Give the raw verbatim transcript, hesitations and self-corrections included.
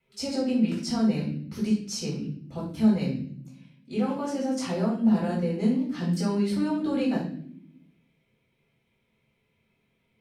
구체적인 밀쳐냄, 부딪힘, 버텨냄 이런 것에서 자연 발화되는 감정의 소용돌이 같은